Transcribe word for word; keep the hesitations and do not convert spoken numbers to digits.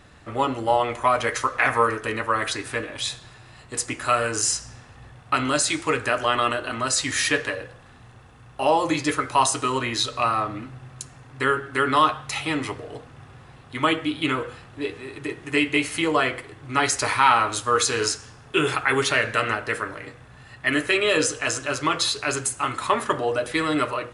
one long project forever that they never actually finished. It's because unless you put a deadline on it, unless you ship it, all these different possibilities, um, they're they're not tangible. You might be, you know, they they, they feel like nice to haves versus, ugh, I wish I had done that differently. And the thing is, as as much as it's uncomfortable, that feeling of like,